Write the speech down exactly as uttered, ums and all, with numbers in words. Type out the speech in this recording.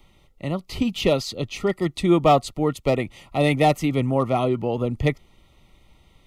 and he'll teach us a trick or two about sports betting. I think that's even more valuable than pick.